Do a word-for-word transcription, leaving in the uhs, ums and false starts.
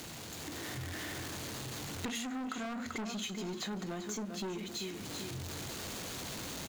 Биржевой крах тысяча девятьсот двадцать девять.